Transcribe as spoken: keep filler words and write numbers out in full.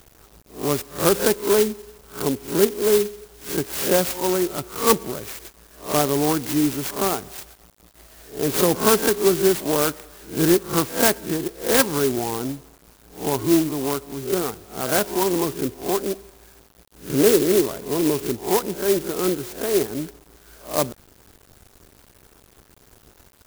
was perfectly, completely, successfully accomplished by the Lord Jesus Christ. And so perfect was this work that it perfected everyone for whom the work was done. Now that's one of the most important, to me anyway, one of the most important things to understand about